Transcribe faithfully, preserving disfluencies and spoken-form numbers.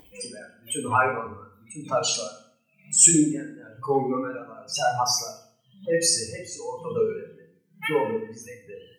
gibi bütün hayvanlar, bütün taşlar, sürüngenler, konglomeralar, serhaslar, hepsi, hepsi ortada öğrendi. Doğru, bizdeki de